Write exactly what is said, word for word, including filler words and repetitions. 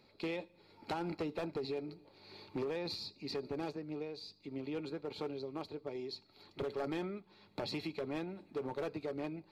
que tanta i tanta gent, milers i centenars de milers i milions de persones del nostre país, reclamem pacíficament, democràticament,